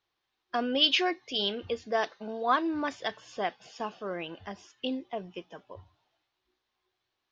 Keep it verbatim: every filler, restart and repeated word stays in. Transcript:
A major theme is that one must accept suffering as inevitable.